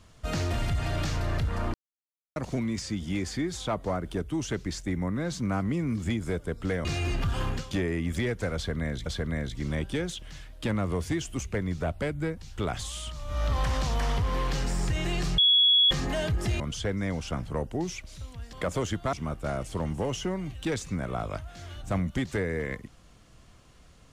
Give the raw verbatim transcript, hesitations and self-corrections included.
Υπάρχουν εισηγήσεις από αρκετούς επιστήμονες να μην δίδεται πλέον, και ιδιαίτερα σε νέες, σε νέες γυναίκες, και να δοθεί στους πενήντα πέντε πλας. Σε νέους ανθρώπους, καθώς υπάρχουν θρομβώσεων και στην Ελλάδα. Θα μου πείτε,